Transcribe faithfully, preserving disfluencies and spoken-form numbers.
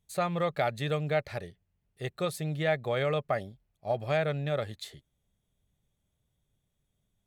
ଆସାମର କାଜିରଙ୍ଗାଠାରେ ଏକଶିଙ୍ଗିଆ ଗୟଳ ପାଇଁ ଅଭୟାରଣ୍ୟ ରହିଛି ।